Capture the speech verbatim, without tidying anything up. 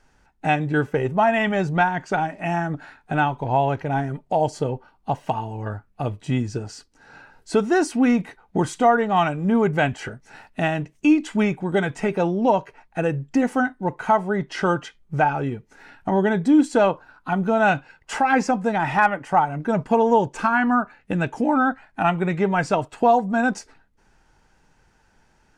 and your faith. My name is Max. I am an alcoholic, and I am also a follower of Jesus. So this week, we're starting on a new adventure, and each week we're going to take a look at a different Recovery Church value. And we're going to do so, I'm going to try something I haven't tried. I'm going to put a little timer in the corner, and I'm going to give myself twelve minutes